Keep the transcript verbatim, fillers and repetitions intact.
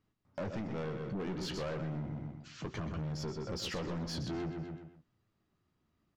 I think that what you're describing for companies that are struggling to do